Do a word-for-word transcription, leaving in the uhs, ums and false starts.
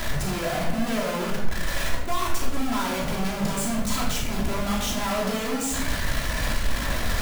No. That, in my opinion, doesn't touch people much nowadays.